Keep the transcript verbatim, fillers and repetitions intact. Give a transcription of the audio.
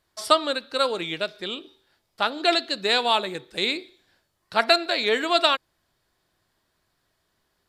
வசம் இருக்கிற ஒரு இடத்தில் தங்களுக்கு தேவாலயத்தை கடந்த எழுபது